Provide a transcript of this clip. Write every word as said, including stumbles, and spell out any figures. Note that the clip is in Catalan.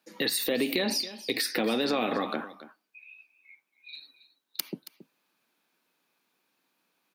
esfèriques excavades a la roca.